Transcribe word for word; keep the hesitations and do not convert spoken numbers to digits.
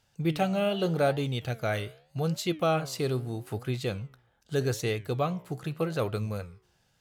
बिथाङा लोंग्रा दैनि थाखाय मन्चिप्पा चेरुवु फुख्रिजों लोगोसे गोबां फुख्रिफोर जावदोंमोन।